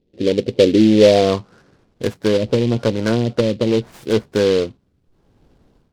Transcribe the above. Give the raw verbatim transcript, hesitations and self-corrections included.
kilómetros al día, este, hacer una caminata, tal vez, este,